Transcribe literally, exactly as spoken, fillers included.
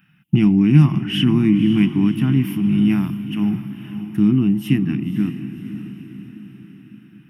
纽维尔是位于美国加利福尼亚州格伦县的一个